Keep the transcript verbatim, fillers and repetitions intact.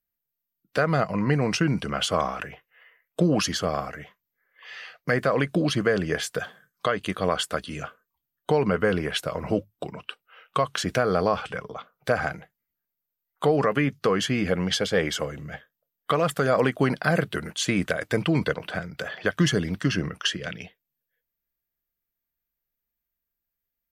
Tämä on minun syntymäsaari, Kuusisaari. Meitä oli kuusi veljestä, kaikki kalastajia. Kolme veljestä on hukkunut, kaksi tällä lahdella, tähän. Koura viittoi siihen, missä seisoimme. Kalastaja oli kuin ärtynyt siitä, etten tuntenut häntä, ja kyselin kysymyksiäni.